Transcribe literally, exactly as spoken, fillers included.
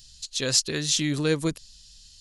just as you live with